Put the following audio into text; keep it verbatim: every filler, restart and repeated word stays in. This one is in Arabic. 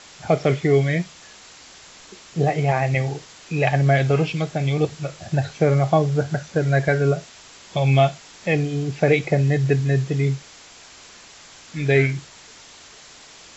حصل فيهم ايه؟ لا يعني و- يعني ما يقدروش مثلا يقولوا احنا خسرنا حظ، احنا خسرنا كذا، لا. هما الفريق كان ند بند ليه. ده